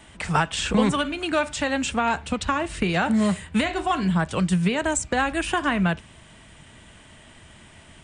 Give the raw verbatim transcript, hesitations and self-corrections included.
Quatsch. Hm. Unsere Minigolf-Challenge war total fair. Hm. Wer gewonnen hat und wer das Bergische Heimat